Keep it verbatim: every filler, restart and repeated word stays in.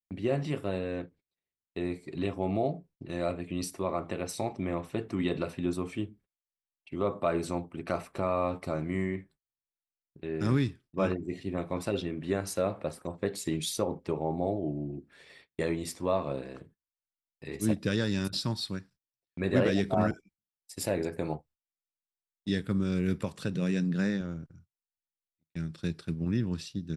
bien lire euh, euh, les romans euh, avec une histoire intéressante, mais en fait où il y a de la philosophie. Tu vois, par exemple, Kafka, Camus, Ah euh, tu oui, vois, ouais. les écrivains comme ça, j'aime bien ça parce qu'en fait, c'est une sorte de roman où il y a une histoire euh, et ça. Oui, derrière, il y a un sens, ouais. Mais Oui, bah, derrière, il y a comme le, bah, c'est ça exactement. il y a comme euh, le portrait d'Oriane Gray, euh, qui est un très très bon livre aussi de,